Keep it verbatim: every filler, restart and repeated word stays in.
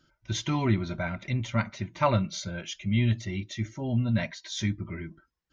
The story was about interactive talent search community to form the next supergroup.